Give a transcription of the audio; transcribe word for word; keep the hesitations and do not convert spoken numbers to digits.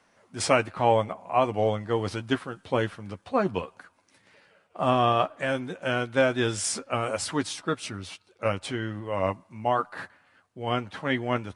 decide to call an audible and go with a different play from the playbook. Uh, and uh, that is uh, switch scriptures uh, to uh, Mark one, twenty-one to